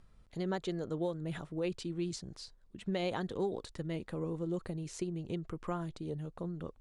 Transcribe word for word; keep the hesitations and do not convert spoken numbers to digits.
and imagine that the one may have weighty reasons, which may and ought to make her overlook any seeming impropriety in her conduct.